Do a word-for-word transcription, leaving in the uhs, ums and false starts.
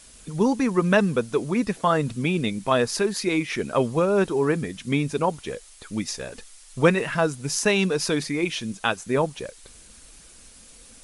It will be remembered that we defined meaning by association. A word or image means an object, we said, when it has the same associations as the object.